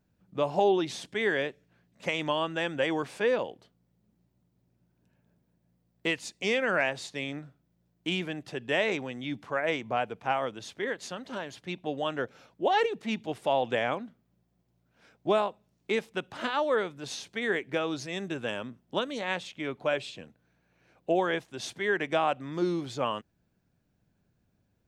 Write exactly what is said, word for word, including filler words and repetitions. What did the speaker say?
the Holy Spirit came on them. They were filled. It's interesting, even today, when you pray by the power of the Spirit, sometimes people wonder, why do people fall down? Well, if the power of the Spirit goes into them, let me ask you a question. Or if the Spirit of God moves on,